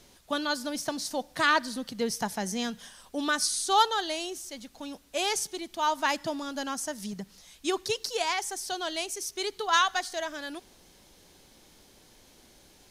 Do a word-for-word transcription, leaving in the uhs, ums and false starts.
quando nós não estamos focados no que Deus está fazendo, uma sonolência de cunho espiritual vai tomando a nossa vida. E o que, que é essa sonolência espiritual, pastora Hannah? Não